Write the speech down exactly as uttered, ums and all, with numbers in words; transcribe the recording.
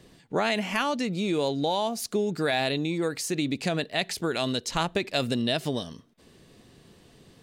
Ryan, how did you, a law school grad in New York City, become an expert on the topic of the Nephilim?